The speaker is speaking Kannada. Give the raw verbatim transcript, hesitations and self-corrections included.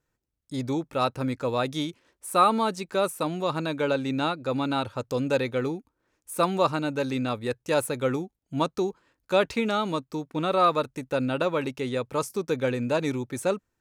ಇದು ಪ್ರಾಥಮಿಕವಾಗಿ ಸಾಮಾಜಿಕ ಸಂವಹನಗಳಲ್ಲಿನ ಗಮನಾರ್ಹ ತೊಂದರೆಗಳು, ಸಂವಹನದಲ್ಲಿನ ವ್ಯತ್ಯಾಸಗಳು ಮತ್ತು ಕಠಿಣ ಮತ್ತು ಪುನರಾವರ್ತಿತ ನಡವಳಿಕೆಯ ಪ್ರಸ್ತುತಿಗಳಿಂದ ನಿರೂಪಿಸಲ್ಪಟ್ಟಿದೆ.